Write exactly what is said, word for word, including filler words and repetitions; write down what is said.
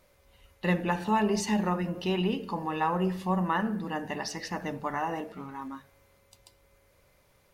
Reemplazó a Lisa Robin Kelly como Laurie Forman durante la sexta temporada del programa.